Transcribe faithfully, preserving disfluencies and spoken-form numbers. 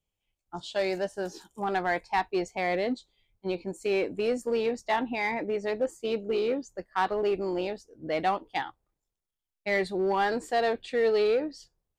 I'll show you, this is one of our Tappy's Heritage. And you can see these leaves down here. These are the seed leaves, the cotyledon leaves. They don't count. Here's one set of true leaves.